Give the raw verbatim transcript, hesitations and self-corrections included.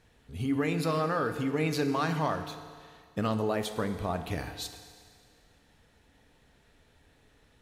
He reigns on earth. He reigns in my heart and on the LifeSpring podcast.